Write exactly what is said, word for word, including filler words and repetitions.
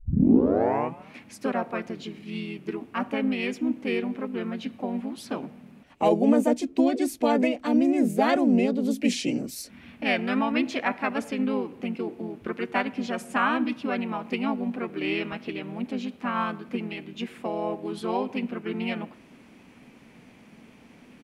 estourar a porta de vidro, até mesmo ter um problema de convulsão. Algumas atitudes podem amenizar o medo dos bichinhos. É, normalmente acaba sendo, tem que o, o proprietário que já sabe que o animal tem algum problema, que ele é muito agitado, tem medo de fogos ou tem probleminha no